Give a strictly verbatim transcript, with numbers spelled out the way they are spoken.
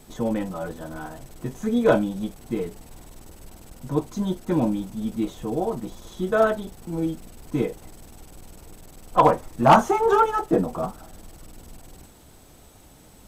正面があるじゃない。で、次が右って、どっちに行っても右でしょ。で、左向いて、あ、これ、螺旋状になってんのか？